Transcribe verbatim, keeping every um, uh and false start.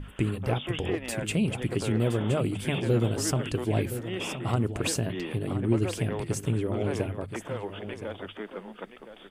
being adaptable to change, because you never know. You can't live an assumptive life one hundred percent. You know, you really can't, because things are always out of our control.